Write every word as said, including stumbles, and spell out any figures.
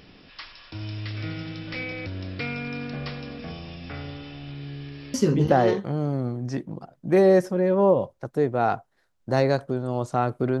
ですよみたい。ね。うん。じ、で、それを、例えば、大学のサークル